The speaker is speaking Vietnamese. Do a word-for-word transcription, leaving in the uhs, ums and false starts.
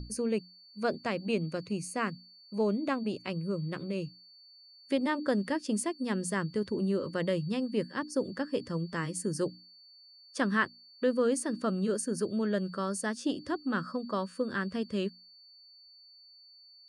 du lịch, vận tải biển và thủy sản, vốn đang bị ảnh hưởng nặng nề. Việt Nam cần các chính sách nhằm giảm tiêu thụ nhựa và đẩy nhanh việc áp dụng các hệ thống tái sử dụng. Chẳng hạn, đối với sản phẩm nhựa sử dụng một lần có giá trị thấp mà không có phương án thay thế.